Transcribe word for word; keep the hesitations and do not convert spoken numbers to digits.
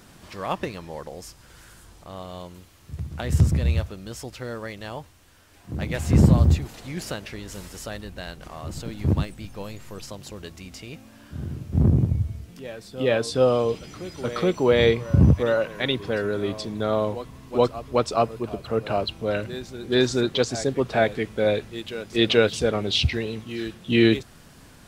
dropping Immortals. Um, Ice is getting up a missile turret right now. I guess he saw too few sentries and decided that uh, Soyu might be going for some sort of D T. Yeah, so, yeah, so a quick way, a quick way for, for any player really to know what what's up with the Protoss player. This is just a simple tactic that Idra said on his stream. You